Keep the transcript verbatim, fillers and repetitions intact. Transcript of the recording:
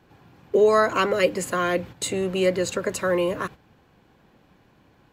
or I might decide to be a district attorney.